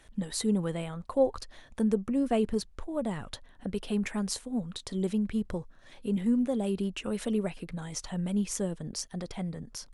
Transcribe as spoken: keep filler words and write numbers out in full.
No sooner were they uncorked than the blue vapours poured out and became transformed to living people, in whom the lady joyfully recognised her many servants and attendants.